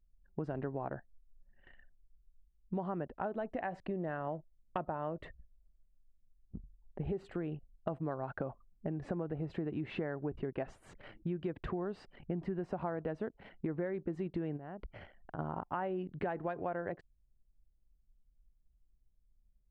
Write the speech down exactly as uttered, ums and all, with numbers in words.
was underwater. Mohammed, I would like to ask you now about the history of Morocco and some of the history that you share with your guests. You give tours into the Sahara Desert. You're very busy doing that. Uh, I guide whitewater ex-